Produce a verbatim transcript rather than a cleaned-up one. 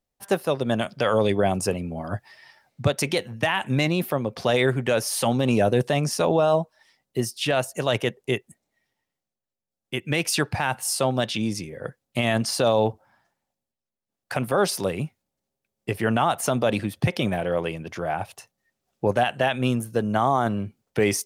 to fill them in the early rounds anymore. But to get that many from a player who does so many other things so well is just like it it it makes your path so much easier. And so conversely, if you're not somebody who's picking that early in the draft, well, that that means the non-base